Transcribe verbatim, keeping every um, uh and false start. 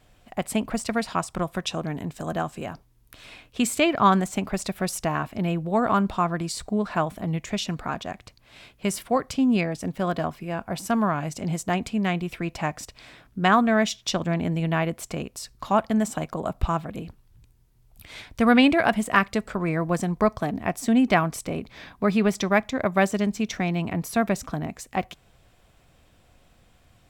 at Saint Christopher's Hospital for Children in Philadelphia. He stayed on the Saint Christopher's staff in a War on Poverty school health and nutrition project. His fourteen years in Philadelphia are summarized in his nineteen ninety-three text, Malnourished Children in the United States, Caught in the Cycle of Poverty. The remainder of his active career was in Brooklyn at SUNY Downstate, where he was director of residency training and service clinics at